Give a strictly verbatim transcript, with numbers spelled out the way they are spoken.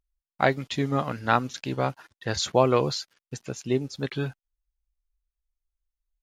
Eigentümer und Namensgeber der Swallows ist das Lebensmittel